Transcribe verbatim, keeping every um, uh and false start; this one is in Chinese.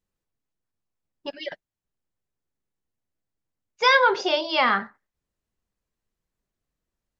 有没有这么便宜啊？